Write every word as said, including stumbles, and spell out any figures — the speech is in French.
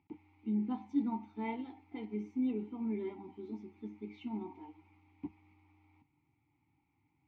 Une partie d'entre elles avaient signé le formulaire en faisant cette restriction mentale.